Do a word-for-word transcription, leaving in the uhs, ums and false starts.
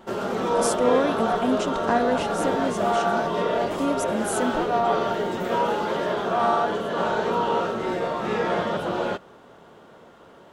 The story of ancient Irish civilization gives in simple